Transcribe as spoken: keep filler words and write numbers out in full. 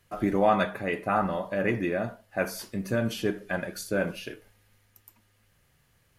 La Piruana Cayetano Heredia has internship and externship.